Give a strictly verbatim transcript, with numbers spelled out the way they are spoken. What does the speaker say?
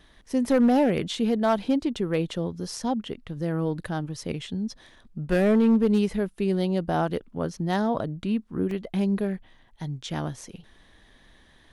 Since her marriage, she had not hinted to Rachel of the subject of their old conversations. Burning beneath her feeling about it was now a deep-rooted anger and jealousy.